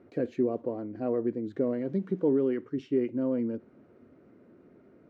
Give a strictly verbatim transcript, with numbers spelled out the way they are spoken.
catch you up on how everything's going. I think people really appreciate knowing that